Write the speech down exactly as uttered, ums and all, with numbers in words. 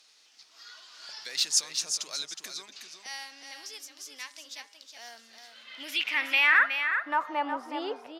Welche Songs hast du alle mitgesungen? Ähm, da muss ich jetzt ein bisschen nachdenken. Ich hab, ähm, Musik kann mehr, noch mehr Musik.